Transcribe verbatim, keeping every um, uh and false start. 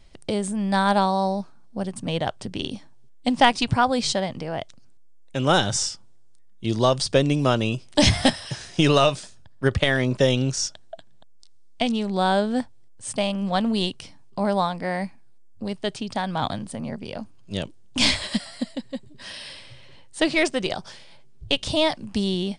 is not all what it's made up to be. In fact, you probably shouldn't do it. Unless you love spending money, you love repairing things, and you love staying one week or longer with the Teton Mountains in your view. Yep. So here's the deal. It can't be